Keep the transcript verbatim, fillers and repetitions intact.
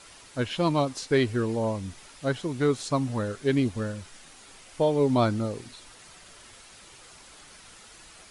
I shall not stay here long. I shall go somewhere, anywhere. Follow my nose.